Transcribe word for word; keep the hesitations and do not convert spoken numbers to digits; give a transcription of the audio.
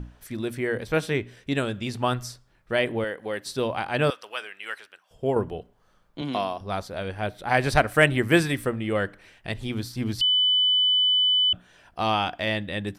if you live here, especially, you know, in these months, right, where where it's still, I, I know that the weather in New York has been horrible. Mm-hmm. Uh, last I had, I just had a friend here visiting from New York, and he was he was, uh, and and it's